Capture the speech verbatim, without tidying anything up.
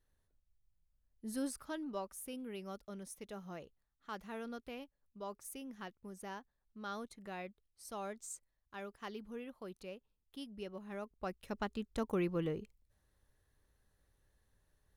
যুঁজখন বক্সিং ৰিঙত অনুষ্ঠিত হয়, সাধাৰণতে বক্সিং হাতমোজা, মাউথ গাৰ্ড, শ্বৰ্টছ আৰু খালী ভৰিৰ সৈতে কিক ব্যৱহাৰক পক্ষপাতিত্ব কৰিবলৈ।